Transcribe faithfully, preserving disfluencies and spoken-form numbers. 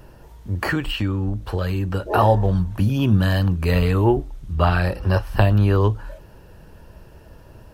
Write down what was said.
Could you play the album Be Man Gale by Nathaniel